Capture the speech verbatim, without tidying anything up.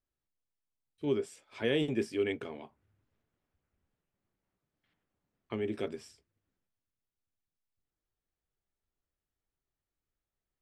そうです。早いんです、よねんかんは。アメリカです。